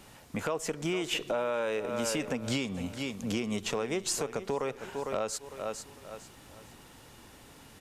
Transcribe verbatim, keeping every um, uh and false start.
Михаил Сергеевич э, действительно гений, гений человечества, который... Э,